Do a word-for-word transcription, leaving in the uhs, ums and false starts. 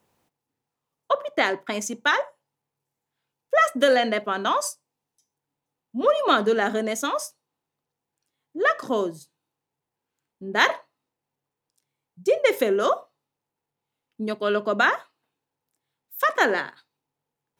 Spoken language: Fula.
hôpital principal, place de l'Indépendance, monument de la Renaissance, Lac Rose, Ndar, Dindéfelo, Niokolo-Koba, Fatala.